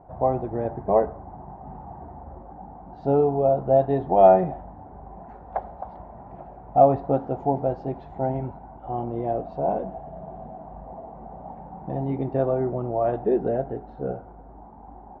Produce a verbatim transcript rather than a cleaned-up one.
acquire the graphic art. So uh, that is why I always put the four by six frame on the outside, and you can tell everyone why I do that. It's uh,